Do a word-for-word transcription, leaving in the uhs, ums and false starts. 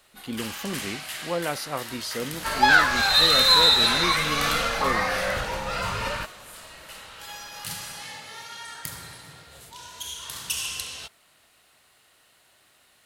qui l'ont fondé, Wallace Hardison, l'un des créateurs de Moving Earth.